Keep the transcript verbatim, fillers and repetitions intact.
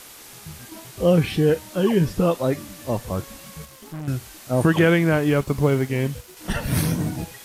Oh shit! I need to stop. Like, oh fuck. Oh, Forgetting fuck. that you have to play the game.